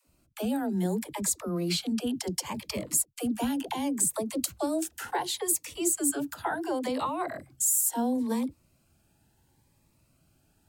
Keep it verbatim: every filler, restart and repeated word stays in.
They are milk expiration date detectives. They bag eggs like the twelve precious pieces of cargo they are. So let